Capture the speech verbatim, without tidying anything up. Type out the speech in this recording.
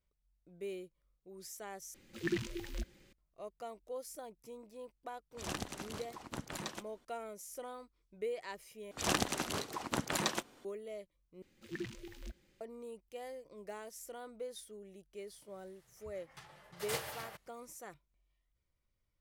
be usas okan kosan kinjin kpakun nde mokan sran be afien ole onike nga sran be su like soin fue be fa cancer